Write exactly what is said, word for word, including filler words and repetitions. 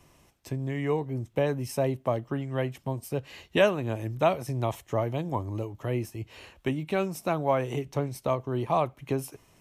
to New York and was barely saved by a green rage monster yelling at him. That was enough to drive anyone a little crazy. But you can understand why it hit Tony Stark really hard, because